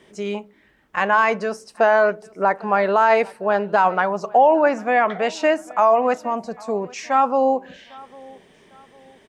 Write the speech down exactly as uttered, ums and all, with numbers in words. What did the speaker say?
And I just felt like my life went down. I was always very ambitious. I always wanted to travel.